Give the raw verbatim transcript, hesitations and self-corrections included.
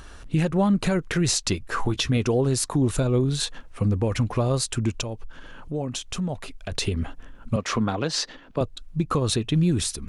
He had one characteristic which made all his schoolfellows, from the bottom class to the top, want to mock at him, not from malice, but because it amused them.